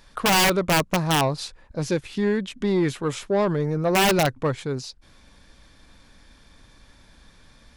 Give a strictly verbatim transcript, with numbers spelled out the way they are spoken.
crowd about the house as if huge bees were swarming in the lilac bushes.